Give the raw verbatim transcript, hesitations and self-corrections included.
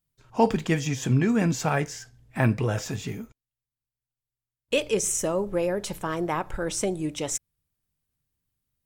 Hope it gives you some new insights and blesses you. It is so rare to find that person you just